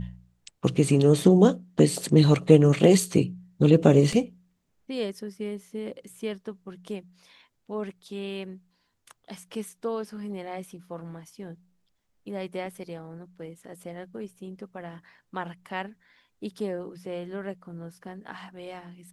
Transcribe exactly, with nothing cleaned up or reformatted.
porque si no suma, pues mejor que no reste, ¿no le parece? Sí, eso sí es eh, cierto. ¿Por qué? Porque es que es- todo eso genera desinformación. Y la idea sería uno, pues, hacer algo distinto para marcar y que ustedes lo reconozcan. Ah, vea, es